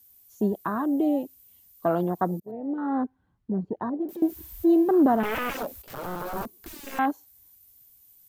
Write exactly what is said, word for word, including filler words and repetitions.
si ade. Kalau nyokap gue mah masih aja tuh nyimpen barang